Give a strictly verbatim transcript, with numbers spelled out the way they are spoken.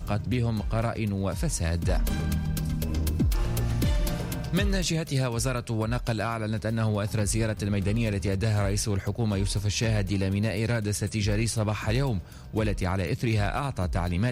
قد بهم قرائن وفساد. من جهتها وزارة النقل أعلنت أنه أثر الزيارة الميدانية التي أداها رئيس الحكومة يوسف الشاهد إلى ميناء رادس التجاري صباح اليوم، والتي على إثرها أعطى تعليمات